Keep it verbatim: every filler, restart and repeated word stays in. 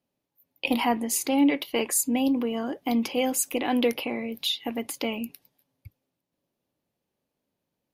It had the standard fixed main wheel and tail skid undercarriage of its day.